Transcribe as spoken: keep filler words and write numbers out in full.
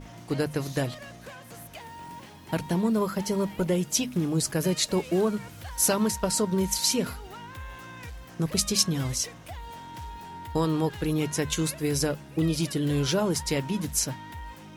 куда-то вдаль. Артамонова хотела подойти к нему и сказать, что он самый способный из всех, но постеснялась. Он мог принять сочувствие за унизительную жалость и обидеться,